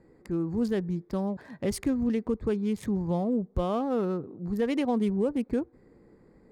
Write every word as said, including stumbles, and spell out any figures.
Que vos habitants, est-ce que vous les côtoyez souvent ou pas? Heu, vous avez des rendez-vous avec eux?